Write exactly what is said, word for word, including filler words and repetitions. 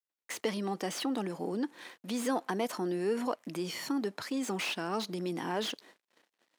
Expérimentation dans le Rhône visant à mettre en œuvre des fins de prise en charge des ménages